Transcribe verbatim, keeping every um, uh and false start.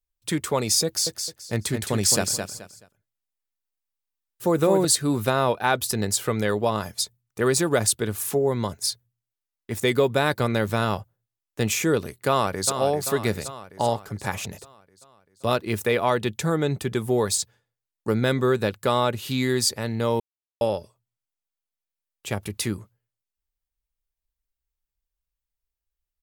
two twenty-six, and two twenty-seven. For those who vow abstinence from their wives, there is a respite of four months. If they go back on their vow, then surely God is all forgiving, all compassionate. But if they are determined to divorce, remember that God hears and knows all. Chapter two.